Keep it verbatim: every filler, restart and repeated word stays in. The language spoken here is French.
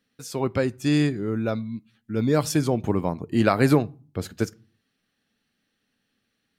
ça aurait pas été euh, la, la meilleure saison pour le vendre. Et il a raison, parce que peut-être